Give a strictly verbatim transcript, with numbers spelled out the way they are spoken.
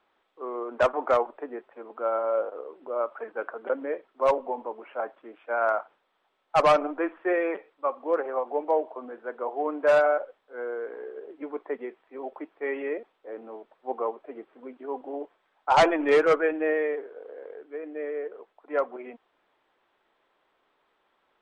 ndavuga ubutegetsi bwa bwa Perezida Kagame bawugomba gushakisha abantu mbese babworohe bagomba gukomeza gahunda y'ubutegetsi uko iteye no kuvuga ubutegetsi bw'igihugu ahanini rero bene bene kuriya guhinda